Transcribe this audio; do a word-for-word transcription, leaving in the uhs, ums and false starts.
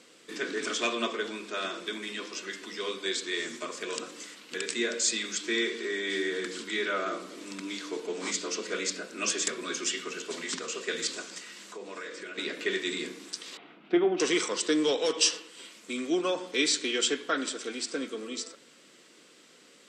Le traslado una pregunta de un niño, José Luis Pujol, desde Barcelona. Me decía, si usted eh, tuviera un hijo comunista o socialista, no sé si alguno de sus hijos es comunista o socialista, ¿cómo reaccionaría? ¿Qué le diría? Tengo muchos hijos, tengo ocho. Ninguno es, que yo sepa, ni socialista ni comunista.